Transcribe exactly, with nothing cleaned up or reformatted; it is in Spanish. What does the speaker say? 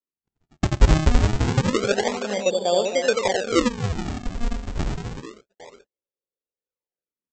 Portavoces de